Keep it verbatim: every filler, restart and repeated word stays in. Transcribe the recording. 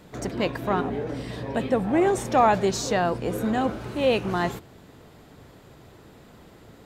to pick from. But the real star of this show is no pig, my